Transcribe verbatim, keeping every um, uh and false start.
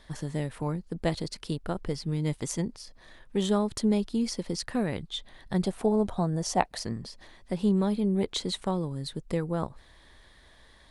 Arthur, therefore, the better to keep up his munificence, resolved to make use of his courage, and to fall upon the Saxons, that he might enrich his followers with their wealth.